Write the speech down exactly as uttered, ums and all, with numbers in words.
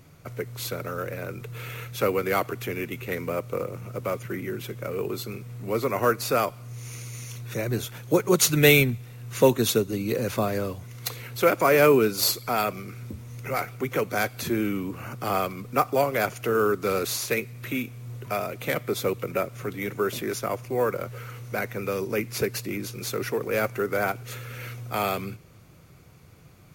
center, and so when the opportunity came up uh, about three years ago, it wasn't wasn't a hard sell. Fabulous. What what's the main focus of the F I O? So F I O is um, we go back to um, not long after the Saint Pete uh, campus opened up for the University of South Florida back in the late sixties, and so shortly after that. Um,